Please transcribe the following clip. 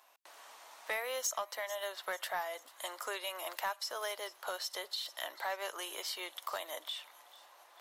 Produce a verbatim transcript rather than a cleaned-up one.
Various alternatives were tried, including encapsulated postage and privately issued coinage.